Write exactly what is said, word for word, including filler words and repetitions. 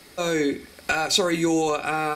So, uh, sorry, your uh,